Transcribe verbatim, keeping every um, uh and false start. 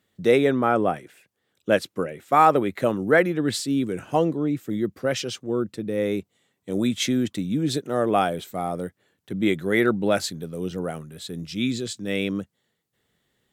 day in my life. Let's pray. Father, we come ready to receive and hungry for your precious word today, and we choose to use it in our lives, Father, to be a greater blessing to those around us. In Jesus' name,